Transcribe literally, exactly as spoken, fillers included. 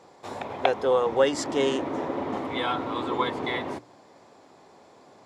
Got the wastegate. Yeah, those are wastegates.